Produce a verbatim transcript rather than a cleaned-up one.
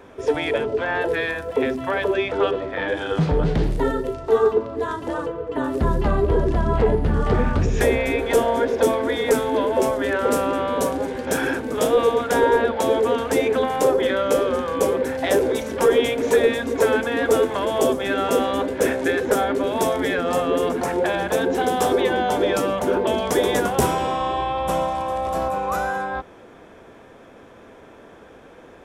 Sweet abandon, his brightly hummed hymn. Sing your story, O Oriole. Blow thy warbly gloriole. Every spring since time immemorial. This arboreal anatomial Oriole.